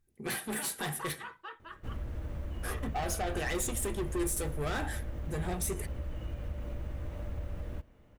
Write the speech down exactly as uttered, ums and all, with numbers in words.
Es war dreißigster Geburtstag war, dann haben sie